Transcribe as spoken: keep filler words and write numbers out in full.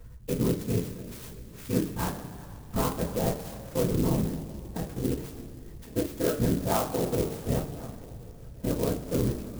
It was useless. Hugh had profit debt for the moment, at least, to assert himself away still. It was foolish